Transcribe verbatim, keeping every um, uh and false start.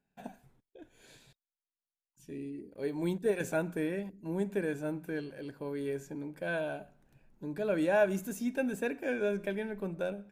Sí, oye, muy interesante, ¿eh? Muy interesante el, el hobby ese. Nunca, nunca lo había visto así tan de cerca, o sea, que alguien me contara.